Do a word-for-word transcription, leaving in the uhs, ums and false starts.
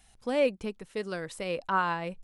Plague take the fiddler, say I.